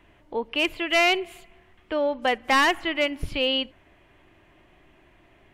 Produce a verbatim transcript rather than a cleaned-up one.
okay students, તો બધા students છે